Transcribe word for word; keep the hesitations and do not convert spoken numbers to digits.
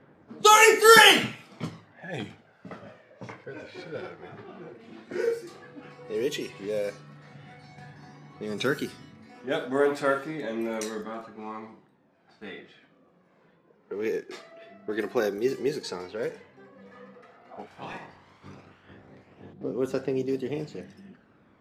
thirty-three! Hey. Scared the shit out of me. Hey, Richie. Yeah. You're in Turkey. Yep, we're in Turkey, and uh, we're about to go on stage. Are we, we're going to play music, music songs, right? Hopefully. What's that thing you do with your hands here?